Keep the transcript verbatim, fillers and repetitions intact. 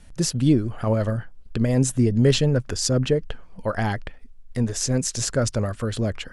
This view, however, demands the admission of the subject or act in the sense discussed in our first lecture.